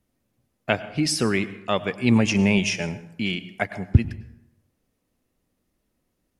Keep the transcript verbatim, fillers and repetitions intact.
A History of the Imagination y A Complete